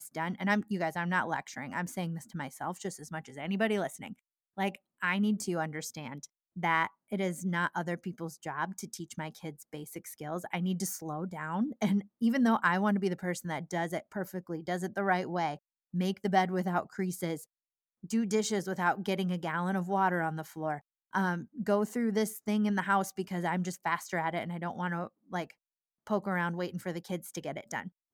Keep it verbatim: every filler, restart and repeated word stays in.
done. And I'm, you guys, I'm not lecturing. I'm saying this to myself just as much as anybody listening. Like, I need to understand that it is not other people's job to teach my kids basic skills. I need to slow down. And even though I want to be the person that does it perfectly, does it the right way, make the bed without creases, do dishes without getting a gallon of water on the floor, um, go through this thing in the house because I'm just faster at it and I don't want to like poke around waiting for the kids to get it done.